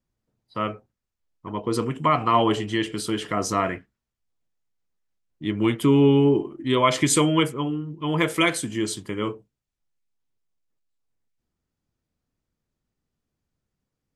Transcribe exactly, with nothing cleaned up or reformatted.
sabe? É uma coisa muito banal hoje em dia as pessoas casarem. E muito. E eu acho que isso é um, é um, é um reflexo disso, entendeu?